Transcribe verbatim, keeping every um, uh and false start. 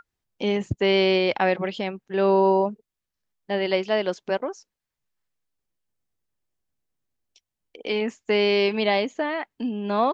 Este, a ver, por ejemplo, la de la isla de los perros. Este, mira, esa no,